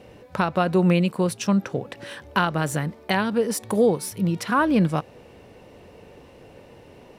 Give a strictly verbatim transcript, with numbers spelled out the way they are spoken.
Papa Domenico ist schon tot, aber sein Erbe ist groß. In Italien war